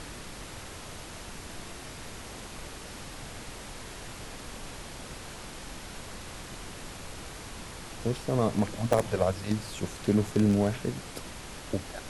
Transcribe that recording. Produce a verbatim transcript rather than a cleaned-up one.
بص، انا محمود عبد العزيز شفت له فيلم واحد وكان